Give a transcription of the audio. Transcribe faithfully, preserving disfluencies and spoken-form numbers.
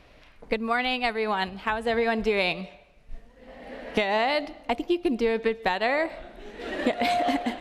Good morning, everyone. How's everyone doing? Good? I think you can do a bit better.